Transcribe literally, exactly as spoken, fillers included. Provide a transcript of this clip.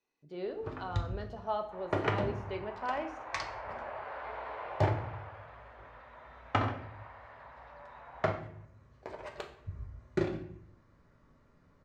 do. Uh, mental health was highly stigmatized.